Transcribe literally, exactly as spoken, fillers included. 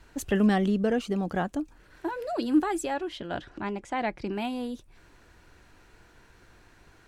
spre lumea liberă și democrată? Nu, invazia rușilor, anexarea Crimeei.